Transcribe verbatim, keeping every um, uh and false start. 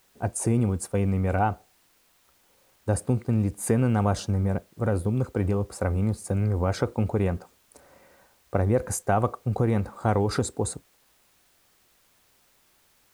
оценивают свои номера, доступны ли цены на ваши номера в разумных пределах по сравнению с ценами ваших конкурентов. Проверка ставок конкурентов – хороший способ